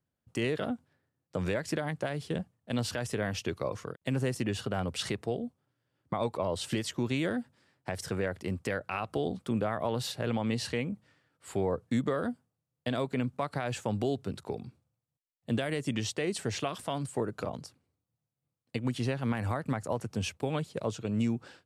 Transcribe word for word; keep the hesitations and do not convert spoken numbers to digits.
Dan werkt hij daar een tijdje en dan schrijft hij daar een stuk over. En dat heeft hij dus gedaan op Schiphol, maar ook als flitskoerier. Hij heeft gewerkt in Ter Apel, toen daar alles helemaal misging. Voor Uber en ook in een pakhuis van bol punt com. En daar deed hij dus steeds verslag van voor de krant. Ik moet je zeggen, mijn hart maakt altijd een sprongetje als er een nieuw